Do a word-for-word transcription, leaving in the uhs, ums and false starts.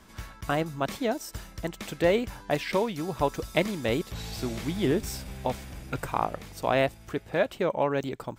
I'm Matthias, and today I show you how to animate the wheels of a car. So I have prepared here already a comp